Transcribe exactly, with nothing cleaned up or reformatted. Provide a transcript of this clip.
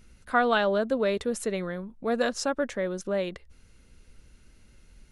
Carlyle led the way to a sitting room, where the supper tray was laid.